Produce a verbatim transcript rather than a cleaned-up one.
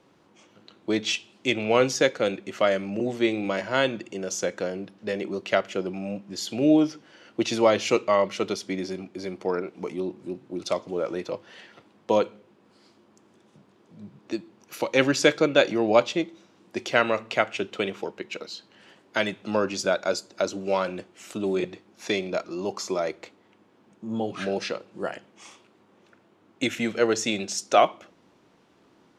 which in one second, if I am moving my hand in a second, then it will capture the, the smooth, which is why shut, um, shutter speed is, in, is important, but you'll, you'll, we'll talk about that later. But the, for every second that you're watching, the camera captured twenty-four pictures, and it merges that as, as one fluid thing that looks like motion. motion. Right. If you've ever seen stop,